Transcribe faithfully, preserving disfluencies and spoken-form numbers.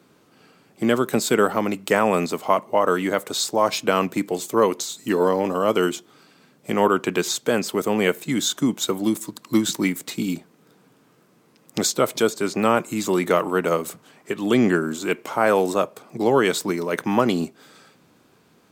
You never consider how many gallons of hot water you have to slosh down people's throats, your own or others, in order to dispense with only a few scoops of loose-leaf tea. The stuff just is not easily got rid of. It lingers, it piles up, gloriously like money.